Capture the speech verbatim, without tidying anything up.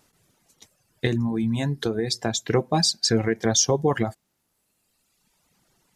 El movimiento de estas tropas se retrasó por la falta de municiones.